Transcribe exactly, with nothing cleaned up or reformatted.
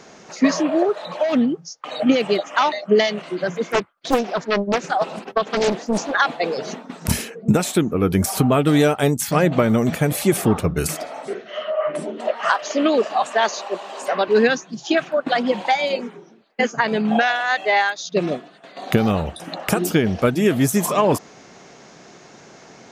Füßen gut und mir geht's auch blendend. Das ist natürlich auf einer Messe auch von den Füßen abhängig. Das stimmt allerdings, zumal du ja ein Zweibeiner und kein Vierpfoter bist. Absolut, auch das stimmt. Aber du hörst die Vierpfotler hier bellen, das ist eine Mörderstimmung. Genau. Katrin, bei dir, wie sieht's aus?